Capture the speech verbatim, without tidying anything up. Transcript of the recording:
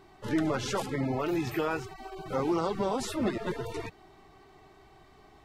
doing my shopping, one of these guys uh, will hold my horse for me.